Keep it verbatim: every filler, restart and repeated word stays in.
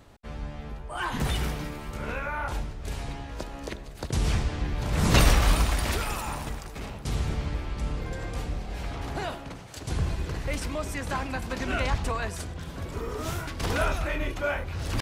Ich muss dir sagen, was mit dem Reaktor ist. Lass den nicht weg!